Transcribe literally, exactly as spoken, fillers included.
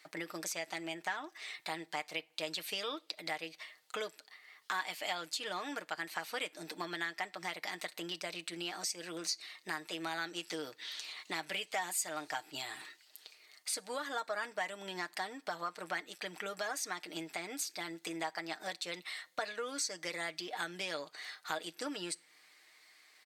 pendukung kesehatan mental, dan Patrick Dangerfield dari klub A F L Geelong merupakan favorit untuk memenangkan penghargaan tertinggi dari dunia Aussie Rules nanti malam itu. Nah, berita selengkapnya. Sebuah laporan baru mengingatkan bahwa perubahan iklim global semakin intens dan tindakan yang urgent perlu segera diambil. Hal itu menyusul